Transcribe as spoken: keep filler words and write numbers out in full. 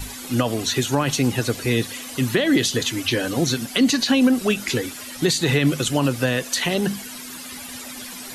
novels. His writing has appeared in various literary journals and Entertainment Weekly listed him as one of their ten